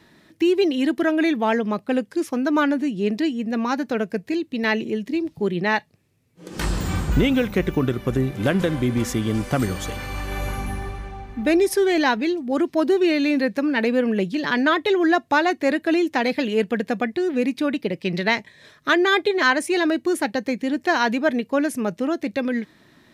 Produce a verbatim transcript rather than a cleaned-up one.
தீவின் இருபுறங்களில் வாழும் மக்களுக்கு சொந்தமானது என்று இந்த மாத தொடக்கத்தில் பினாலி எல்த்ரீம் கூறினார். நீங்கள் கேட்டுக்கொண்டிருப்பது லண்டன் பிபிசியின் தமிழோசை. வெனிசுவேலாவில் ஒரு பொது வேலைநிறுத்தம் நடைபெறும் நிலையில் அந்நாட்டில் உள்ள பல தெருக்களில் தடைகள் ஏற்படுத்தப்பட்டு வெறிச்சோடி கிடக்கின்றன. அந்நாட்டின் அரசியலமைப்பு சட்டத்தை திருத்த அதிபர் நிக்கோலஸ் மதுரோ திட்டமில்